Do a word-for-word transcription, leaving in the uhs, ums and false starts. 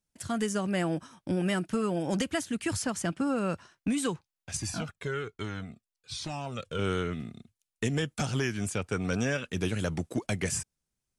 Désormais, on, on met un peu, on, on déplace le curseur, c'est un peu euh, museau. C'est sûr hein. que euh, Charles euh, aimait parler d'une certaine manière, et d'ailleurs il a beaucoup agacé